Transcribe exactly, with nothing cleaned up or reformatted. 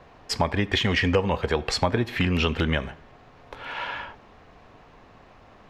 смотреть, точнее, очень давно хотел посмотреть фильм «Джентльмены».